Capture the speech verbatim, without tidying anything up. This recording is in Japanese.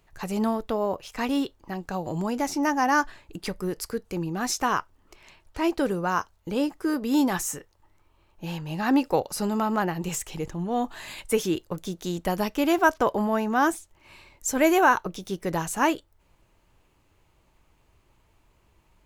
風の音、光なんかを思い出しながら一曲作ってみました。タイトルはレイク・ヴィーナス、えー、女神湖そのままなんですけれども、ぜひお聴きいただければと思います。それではお聴きください。